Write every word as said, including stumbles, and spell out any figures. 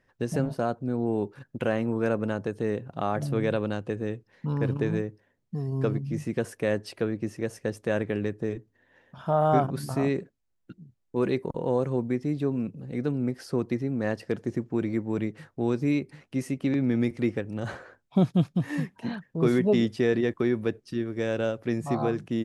जैसे हम हाँ। साथ में वो ड्राइंग वगैरह बनाते थे, आर्ट्स हम्म। वगैरह बनाते थे, करते थे। कभी हम्म। किसी का स्केच, कभी किसी का स्केच तैयार कर लेते। फिर हाँ उससे, हाँ। और एक और हॉबी थी जो म- एकदम मिक्स होती थी, मैच करती थी पूरी की पूरी। वो थी किसी की भी मिमिक्री करना। कि कोई भी उसमें टीचर या कोई बच्चे वगैरह, हाँ, प्रिंसिपल की